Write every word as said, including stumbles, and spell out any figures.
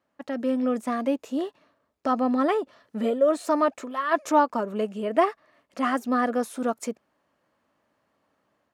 पटक बेङ्गलोर जाँदै थिएँ तब मलाई भेल्लोरसम्म ठुला ट्रकहरूले घेर्दा राजमार्ग सुरक्षित